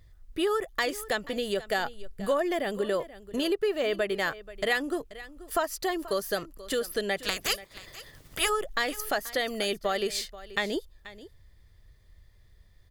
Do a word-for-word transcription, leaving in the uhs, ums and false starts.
pure ice company యొక్క గోళ్ల రంగులో నిలిపివేయబడిన రంగు ఫస్ట్ టైం కోసం చూస్తున్నట్లయితే pure ice first time nail polish అని